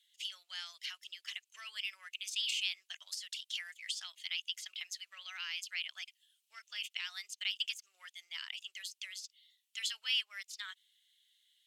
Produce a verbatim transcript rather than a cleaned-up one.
feel well, how can you kind of grow in an organization, but also take care of yourself? And I think sometimes we roll our eyes, right, at like work-life balance, but I think it's more than that. I think there's there's there's a way where it's not